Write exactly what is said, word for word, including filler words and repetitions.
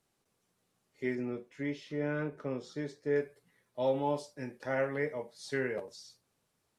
His nutrition consisted almost entirely of cereals.